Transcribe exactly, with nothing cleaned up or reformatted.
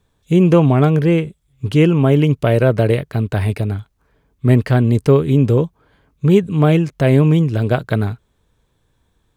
ᱤᱧ ᱫᱚ ᱢᱟᱲᱟᱝ ᱨᱮ ᱜᱮᱞ ᱢᱟᱭᱤᱞᱤᱧ ᱯᱟᱭᱨᱟ ᱫᱟᱲᱮᱭᱟᱜ ᱠᱟᱱ ᱛᱟᱦᱮᱸ ᱠᱟᱱᱟ, ᱢᱮᱱᱠᱷᱟᱱ ᱱᱤᱛᱚᱜ ᱤᱧ ᱫᱚ ᱢᱤᱫ ᱢᱟᱭᱤᱞ ᱛᱟᱭᱚᱢᱤᱧ ᱞᱟᱸᱜᱟᱜ ᱠᱟᱱᱟ ᱾